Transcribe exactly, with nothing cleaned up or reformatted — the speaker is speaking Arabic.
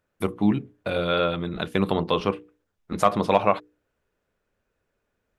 ليفربول آه، من ألفين وتمنتاشر، من ساعة ما صلاح راح